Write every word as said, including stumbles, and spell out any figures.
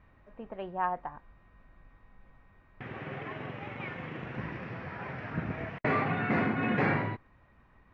પરિવર્તિત રહ્યા હતા.